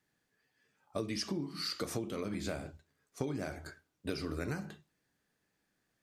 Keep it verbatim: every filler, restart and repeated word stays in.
El discurs, que fou televisat, fou llarg, desordenat?